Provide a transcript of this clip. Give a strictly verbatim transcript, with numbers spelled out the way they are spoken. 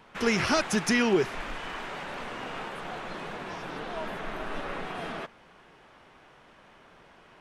had to deal with.